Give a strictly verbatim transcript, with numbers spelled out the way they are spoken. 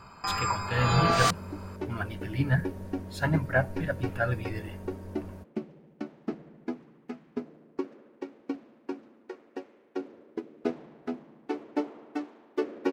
Els que contenen níquel, com la nivelina, s'han emprat per a pintar el vidre.